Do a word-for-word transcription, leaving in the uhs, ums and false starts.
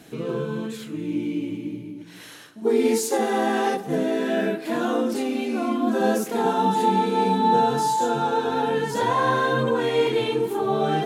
the tree. We sat there counting the, counting the stars and waiting for